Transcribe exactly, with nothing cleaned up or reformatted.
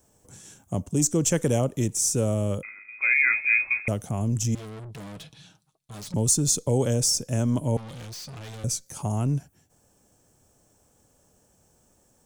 Uh, please go check it out. It's uh, dot com, G dot osmosis, O S M O S I S, con